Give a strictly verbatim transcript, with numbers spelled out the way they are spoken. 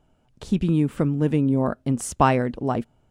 keeping you from living your inspired life.